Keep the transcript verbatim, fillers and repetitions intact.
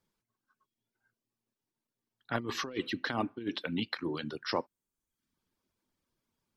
I'm afraid you can't build an igloo in the tropics.